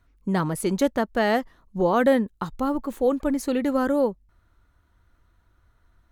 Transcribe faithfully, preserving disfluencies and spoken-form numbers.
நாம செஞ்ச தப்ப வார்டன் அப்பாவுக்கு ஃபோன் பண்ணி சொல்லிடுவாரோ?